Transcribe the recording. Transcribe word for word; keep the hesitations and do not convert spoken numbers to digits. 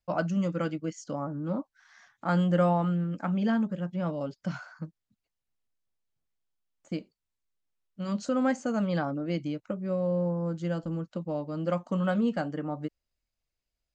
A giugno però di questo anno andrò, mhmm, a Milano per la prima volta. Sì. Non sono mai stata a Milano, vedi? Ho proprio girato molto poco. Andrò con un'amica, andremo a ve